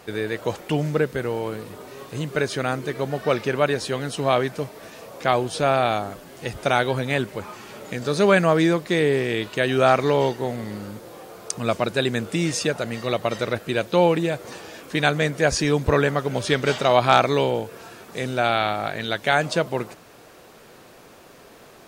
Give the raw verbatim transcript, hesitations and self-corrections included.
de, de costumbre, pero es impresionante cómo cualquier variación en sus hábitos causa estragos en él, pues. Entonces, bueno, ha habido que, que ayudarlo con, con la parte alimenticia, también con la parte respiratoria. Finalmente ha sido un problema, como siempre, trabajarlo en la, en la cancha, porque